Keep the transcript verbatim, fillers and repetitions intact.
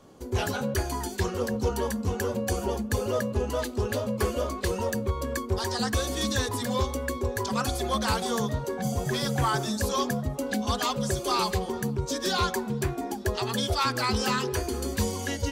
Ghana, Kolo, Kolo, Kolo, Kolo, Kolo, Kolo, Kolo, Kolo, Kolo. Bachala Kefije Timo, Chamaru Timo Gario, Ekwa Dinso, Oda Pusipa, Chidia, Amamifa Galia.